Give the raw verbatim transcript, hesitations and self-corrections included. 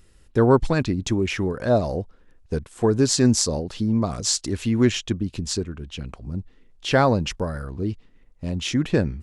There were plenty to assure L that for this insult he must, if he wished to be considered a gentleman, challenge Brierly and shoot him